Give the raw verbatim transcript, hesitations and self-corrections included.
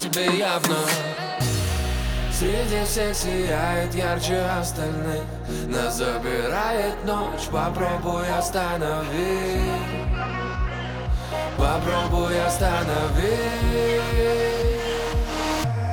тебе явно. Среди всех сияет ярче остальных. Нас забирает ночь, попробуй останови. Попробуй останови.